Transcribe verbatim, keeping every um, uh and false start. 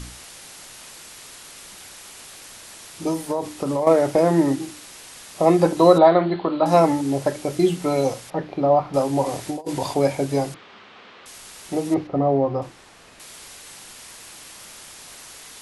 بالظبط، اللي هو يا فاهم، عندك دول العالم دي كلها ما تكتفيش بأكلة واحدة أو م- مطبخ واحد يعني. لازم التنوع ده.